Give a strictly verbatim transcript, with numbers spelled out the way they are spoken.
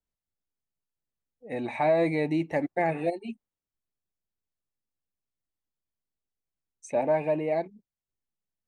الحاجة دي تمنها غالي؟ سعرها غالي يعني؟